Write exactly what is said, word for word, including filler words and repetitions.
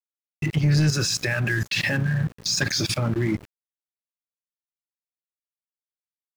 It uses a standard tenor saxophone reed.